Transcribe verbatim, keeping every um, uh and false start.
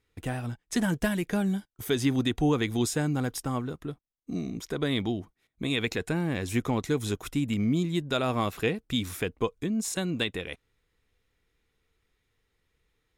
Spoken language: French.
Tu sais, dans le temps à l'école, là, vous faisiez vos dépôts avec vos scènes dans la petite enveloppe. Là. Hum, c'était bien beau. Mais avec le temps, à ce vieux compte-là vous a coûté des milliers de dollars en frais, puis vous ne faites pas une scène d'intérêt.